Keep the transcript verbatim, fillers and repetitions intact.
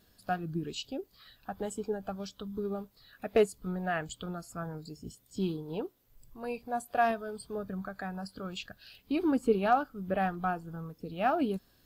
стали дырочки относительно того, что было. Опять вспоминаем, что у нас с вами вот здесь есть тени. Мы их настраиваем, смотрим, какая настроечка. И в материалах выбираем базовый материал.